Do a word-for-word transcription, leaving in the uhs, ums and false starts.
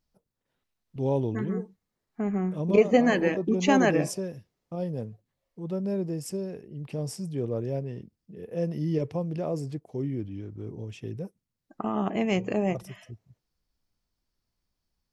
Doğal Hı hı. oluyor. Hı hı. Ama Gezen hani o arı, da diyor uçan arı. neredeyse aynen. O da neredeyse imkansız diyorlar. Yani e, en iyi yapan bile azıcık koyuyor diyor böyle o şeyden. Aa, evet, evet. Artık tek-